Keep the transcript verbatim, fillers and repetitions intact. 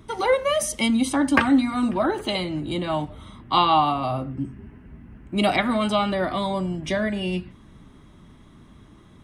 You learn this and you start to learn your own worth, and, you know, uh, you know, everyone's on their own journey